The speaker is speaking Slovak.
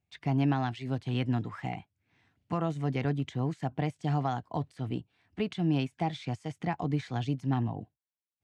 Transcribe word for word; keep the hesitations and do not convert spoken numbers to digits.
Čka nemala v živote jednoduché. Po rozvode rodičov sa presťahovala k otcovi, pričom jej staršia sestra odišla žiť s mamou.